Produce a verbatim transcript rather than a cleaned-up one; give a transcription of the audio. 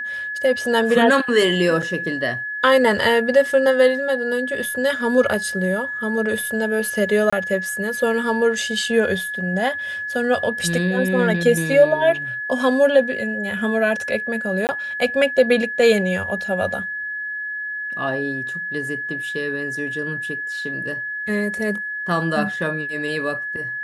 İşte hepsinden birer. Fırına mı veriliyor o şekilde? Aynen. E, bir de fırına verilmeden önce üstüne hamur açılıyor. Hamuru üstüne böyle seriyorlar tepsine. Sonra hamur şişiyor üstünde. Sonra o piştikten sonra kesiyorlar. Hmm. O hamurla bir, yani hamur artık ekmek oluyor. Ekmekle birlikte yeniyor o tavada. Ay çok lezzetli bir şeye benziyor. Canım çekti şimdi. Evet, evet. Tam da akşam yemeği vakti.